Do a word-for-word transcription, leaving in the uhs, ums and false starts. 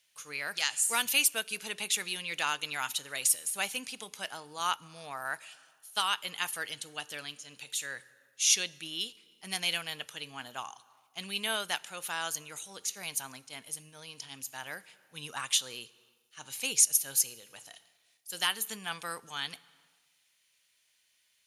career. Yes. Where on Facebook, you put a picture of you and your dog and you're off to the races. So I think people put a lot more thought and effort into what their LinkedIn picture should be, and then they don't end up putting one at all. And we know that profiles and your whole experience on LinkedIn is a million times better when you actually have a face associated with it. So that is the number one.